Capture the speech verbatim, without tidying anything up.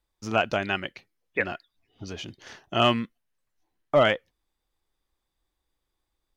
that dynamic yep. in that position. Um, all right.